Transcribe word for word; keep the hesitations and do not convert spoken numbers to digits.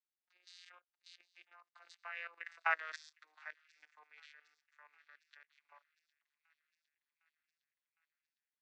Should she not conspire with others to hide information from the judgment?